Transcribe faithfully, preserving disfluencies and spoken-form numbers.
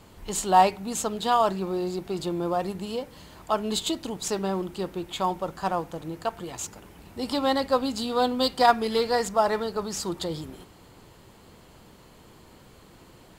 इस लायक भी समझा और ये पे जिम्मेवारी दी है और निश्चित रूप से मैं उनकी अपेक्षाओं पर खरा उतरने का प्रयास करूँगी। देखिए, मैंने कभी जीवन में क्या मिलेगा इस बारे में कभी सोचा ही नहीं।